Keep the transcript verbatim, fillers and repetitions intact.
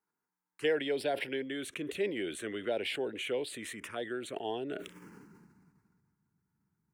K R D O's Afternoon News continues, and we've got a shortened show. C C Tigers on